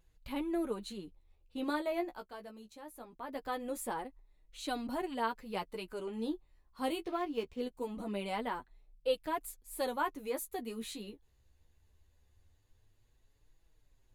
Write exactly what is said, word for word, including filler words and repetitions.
अठ्ठ्याण्णऊ रोजी हिमालयन अकादमीच्या संपादकांनुसार, शंभर लाख यात्रेकरूंनी हरिद्वार येथील कुंभमेळ्याला एकाच सर्वात व्यस्त दिवशी